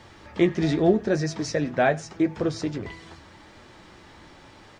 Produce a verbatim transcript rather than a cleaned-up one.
entre outras especialidades e procedimentos.